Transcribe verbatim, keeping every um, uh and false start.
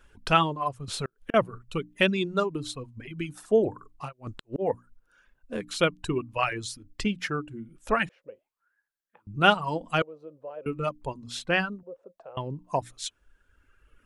town officer ever took any notice of me before I went to war, except to advise the teacher to thrash me. And now I was invited up on the stand with the town officer.